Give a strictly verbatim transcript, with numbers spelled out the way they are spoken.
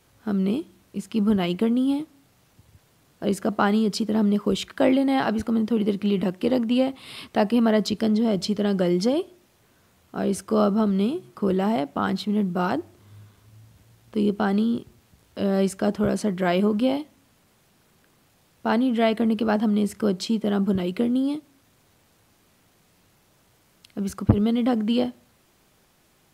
हमने इसकी भुनाई करनी है और इसका पानी अच्छी तरह हमने खुश्क कर लेना है। अब इसको मैंने थोड़ी देर के लिए ढक के रख दिया है ताकि हमारा चिकन जो है अच्छी तरह गल जाए। और इसको अब हमने खोला है पाँच मिनट बाद, तो ये पानी इसका थोड़ा सा ड्राई हो गया है। पानी ड्राई करने के बाद हमने इसको अच्छी तरह भुनाई करनी है। अब इसको फिर मैंने ढक दिया है।